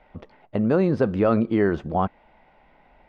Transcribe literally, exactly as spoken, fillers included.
and millions of young ears want